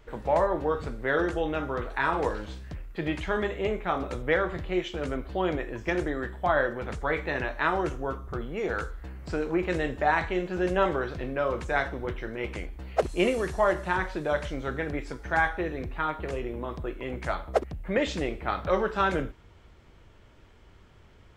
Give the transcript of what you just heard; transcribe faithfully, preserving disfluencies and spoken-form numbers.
If a borrower works a variable number of hours, to determine income, a verification of employment is going to be required with a breakdown of hours worked per year, so that we can then back into the numbers and know exactly what you're making. Any required tax deductions are going to be subtracted in calculating monthly income. Commission income, overtime and